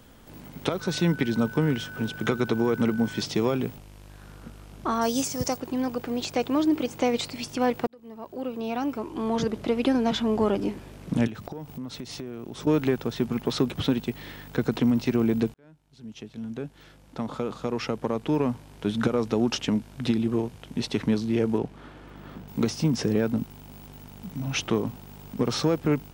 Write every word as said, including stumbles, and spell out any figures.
Так, со всеми перезнакомились, в принципе, как это бывает на любом фестивале. А если вот так вот немного помечтать, можно представить, что фестиваль подобного уровня и ранга может быть проведен в нашем городе? Легко. У нас есть все условия для этого, все предпосылки. Посмотрите, как отремонтировали ДК. Замечательно, да? Там хор хорошая аппаратура, то есть гораздо лучше, чем где-либо вот из тех мест, где я был. Гостиница рядом. Ну что, рассылай